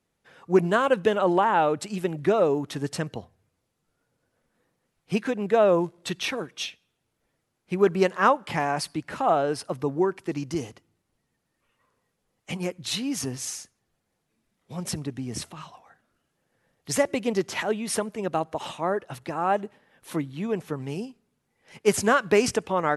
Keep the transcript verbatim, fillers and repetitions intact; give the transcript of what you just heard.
would not have been allowed to even go to the temple. He couldn't go to church. He would be an outcast because of the work that he did. And yet Jesus wants him to be his follower. Does that begin to tell you something about the heart of God for you and for me? It's not based upon our